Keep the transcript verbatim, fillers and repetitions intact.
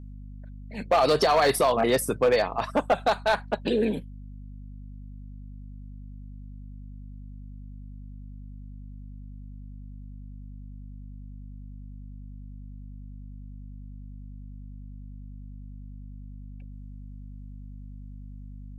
不好都叫外送啊，也死不了啊。